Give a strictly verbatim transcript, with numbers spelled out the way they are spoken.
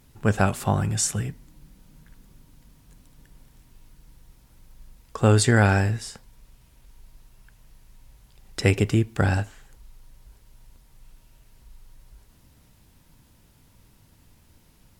without falling asleep. Close your eyes. Take a deep breath.